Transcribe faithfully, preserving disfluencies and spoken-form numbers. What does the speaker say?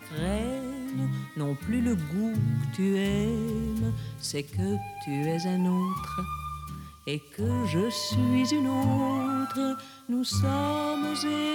traîne n'ont plus le goût que tu aimes, c'est que tu es un autre et que je suis une autre. Nous sommes